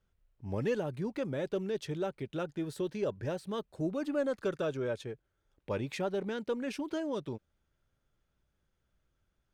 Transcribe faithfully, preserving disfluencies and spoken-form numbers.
મને લાગ્યું કે મેં તમને છેલ્લા કેટલાક દિવસોથી અભ્યાસમાં ખૂબ જ મહેનત કરતા જોયા છે. પરીક્ષા દરમિયાન તમને શું થયું હતું?